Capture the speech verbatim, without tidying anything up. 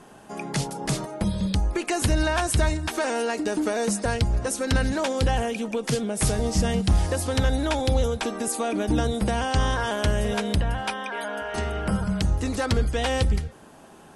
Because the last time felt like the first time. That's when I knew that you would be my sunshine. That's when I knew we'll do this for a long time. Then jam me, baby.